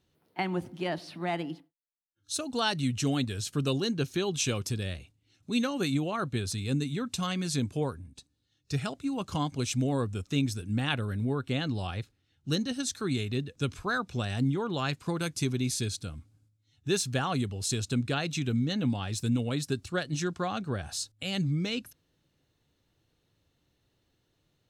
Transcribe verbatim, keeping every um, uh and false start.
and with gifts ready. So glad you joined us for the Linda Field Show today. We know that you are busy and that your time is important. To help you accomplish more of the things that matter in work and life, Linda has created the Prayer Plan Your Life Productivity System. This valuable system guides you to minimize the noise that threatens your progress and make